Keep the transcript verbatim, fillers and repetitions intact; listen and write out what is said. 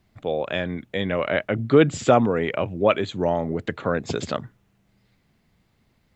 and you know a, a good summary of what is wrong with the current system.